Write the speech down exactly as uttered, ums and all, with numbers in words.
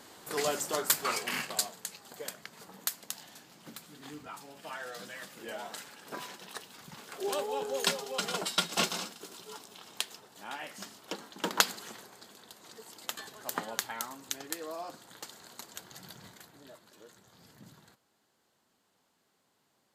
The lead starts to float on the top. Okay. You can move that whole fire over there for the yeah. water. Whoa, whoa, whoa, whoa, whoa, whoa. Nice. A couple of pounds maybe, Ross?